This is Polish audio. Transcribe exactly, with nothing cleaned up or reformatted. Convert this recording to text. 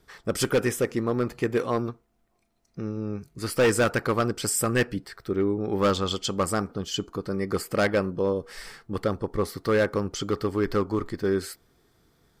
Na przykład jest taki moment, kiedy on mm, zostaje zaatakowany przez sanepid, który uważa, że trzeba zamknąć szybko ten jego stragan, bo, bo tam po prostu to, jak on przygotowuje te ogórki, to jest